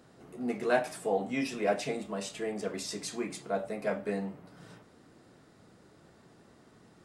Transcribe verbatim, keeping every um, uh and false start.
neglectful. Usually I change my strings every six weeks, but I think I've been